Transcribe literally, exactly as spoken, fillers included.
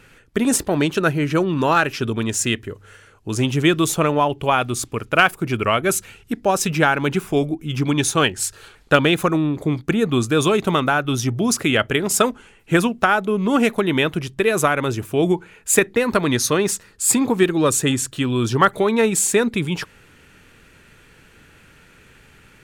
principalmente na região norte do município. Os indivíduos foram autuados por tráfico de drogas e posse de arma de fogo e de munições. Também foram cumpridos dezoito mandados de busca e apreensão, resultado no recolhimento de três armas de fogo, setenta munições, cinco vírgula seis quilos de maconha e cento e vinte